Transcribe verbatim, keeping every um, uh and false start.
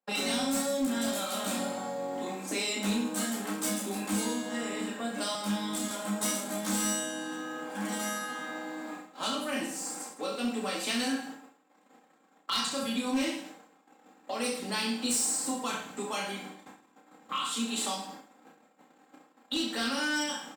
जाना तुमसे मिलकर तुमको है बताना। Hello friends, welcome to my channel. आज का वीडियो में और एक नाइंटीज़ सुपर डुपर हिट आशिकी सॉन्ग। ये गाना